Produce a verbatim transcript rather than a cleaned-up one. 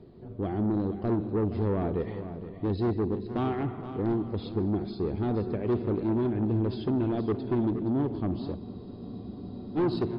وعمل القلب والجوارح، يزيد بالطاعة وينقص بالمعصية. هذا تعريف الإيمان عند أهل السنة، لابد فيه من أمور خمسة.